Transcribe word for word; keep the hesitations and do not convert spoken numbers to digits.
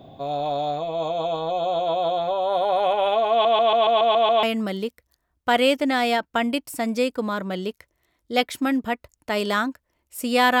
മല്ലിക്, പരേതനായ പണ്ഡിറ്റ് സഞ്ജയ് കുമാർ മല്ലിക്, ലക്ഷ്മൺ ഭട്ട് തൈലാംഗ്, സിയാറാം